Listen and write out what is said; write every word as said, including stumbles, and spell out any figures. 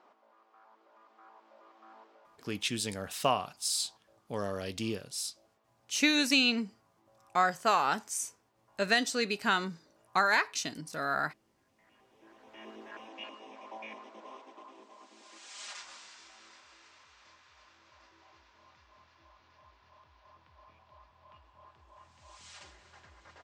Choosing our thoughts or our ideas. Choosing our thoughts eventually become our actions or our